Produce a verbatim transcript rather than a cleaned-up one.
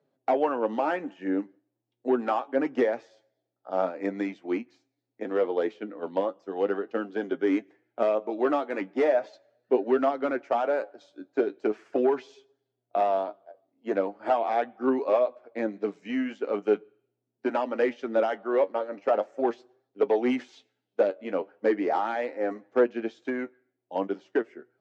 I want to remind you, we're not going to guess uh, in these weeks in Revelation or months or whatever it turns into be, uh, but we're not going to guess, but we're not going to try to, to, to force, uh, you know, how I grew up and the views of the denomination that I grew up. I'm not going to try to force the beliefs that, you know, maybe I am prejudiced to onto the Scripture.